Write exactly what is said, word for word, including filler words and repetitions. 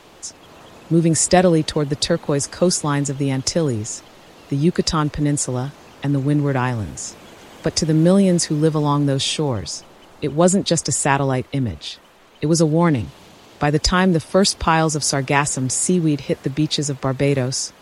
moving steadily toward the turquoise coastlines of the Antilles, the Yucatan Peninsula, and the Windward Islands. But to the millions who live along those shores, it wasn't just a satellite image. It was a warning. By the time the first piles of sargassum seaweed hit the beaches of Barbados,